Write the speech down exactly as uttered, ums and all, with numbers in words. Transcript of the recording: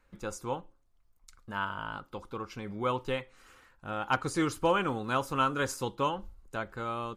víťazstvo na tohtoročnej Vuelte. Ako si už spomenul, Nelson Andrés Soto, tak